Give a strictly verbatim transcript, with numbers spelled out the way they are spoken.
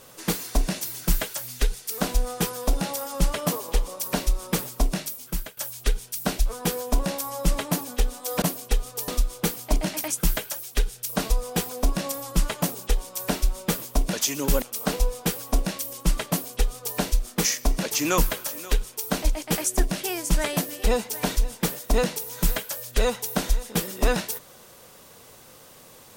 But you know what? But you know. It's the kids, baby. Yeah, yeah, yeah, yeah.